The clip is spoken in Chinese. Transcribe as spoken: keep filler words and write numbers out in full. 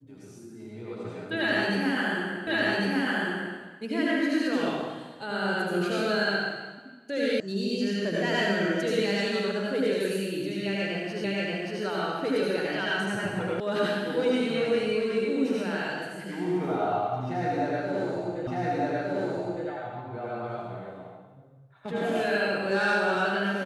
对啊，你看，对啊，你看，你看，就是这种，呃，怎么说呢？对于你一直等待的人，就应该是有他的愧疚心理，就应该给他，应该给他制造愧疚感，这样他才会。我，我已经，我已经，我已经悟出来了。悟出来了，你现在也在克服，你现在也在克服，这样我们不要当小朋友了。就是我要，我要。